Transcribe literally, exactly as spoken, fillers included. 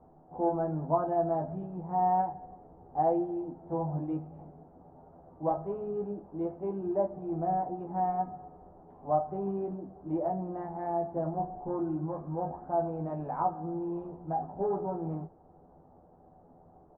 من ظلم فيها أي تهلك. وقيل لقلة مائها، وقيل لأنها تمك المخ من العظم مأخوذ من